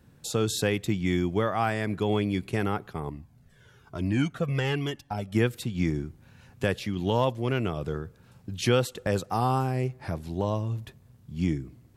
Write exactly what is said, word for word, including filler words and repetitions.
So say to you, where I am going, you cannot come. A new commandment I give to you, that you love one another, just as I have loved you.